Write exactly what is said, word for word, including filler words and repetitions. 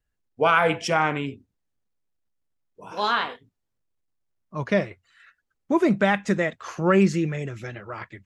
Why, Johnny? Why? Why? Okay. Moving back to that crazy main event at Rocket